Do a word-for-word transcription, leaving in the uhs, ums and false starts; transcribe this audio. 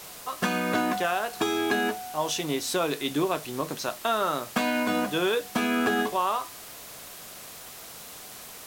un, quatre. À enchaîner Sol et Do rapidement comme ça. un, deux, trois.